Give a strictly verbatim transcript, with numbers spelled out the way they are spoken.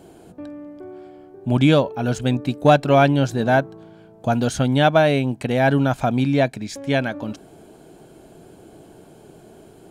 Murió a los veinticuatro años de edad cuando soñaba en crear una familia cristiana con